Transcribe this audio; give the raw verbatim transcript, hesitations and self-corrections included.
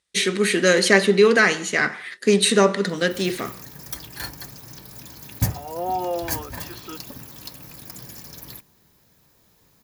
时不时的下去溜达一下，可以去到不同的地方。